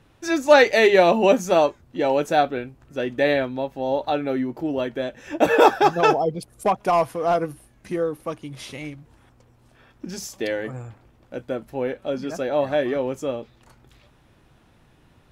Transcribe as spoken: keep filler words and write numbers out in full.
It's just like, hey, yo, what's up? Yo, what's happening? It's like, damn, my fault. I didn't know you were cool like that. No, I just fucked off out of pure fucking shame. Just staring at that point. I was just like, oh, hey, yo, what's up?